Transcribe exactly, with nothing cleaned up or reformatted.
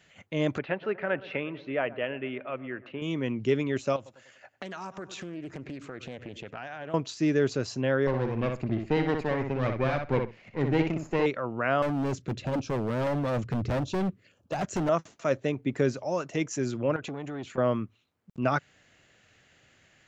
and potentially kind of change the identity of your team and giving yourself an opportunity to compete for a championship. I, I don't see there's a scenario where the Nets can be favorites or anything like that, but if they can stay around this potential realm of contention, that's enough, I think, because all it takes is one or two injuries from not